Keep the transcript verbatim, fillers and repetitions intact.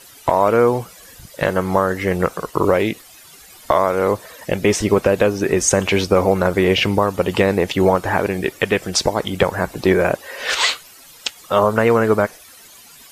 auto and a margin right auto, and basically what that does is centers the whole navigation bar. But again, if you want to have it in a different spot, you don't have to do that. Um, now you want to go back